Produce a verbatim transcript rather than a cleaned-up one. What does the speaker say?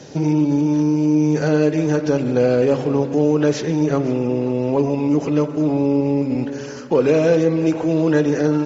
آلهة لا يخلقون شيئا وهم يخلقون ولا يملكون لأنفسهم